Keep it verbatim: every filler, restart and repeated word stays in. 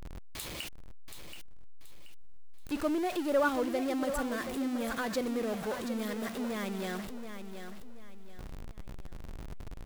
ikumi na igĩrĩ wahũrithania maita na inya anja nĩ mĩrongo inya na inyanya.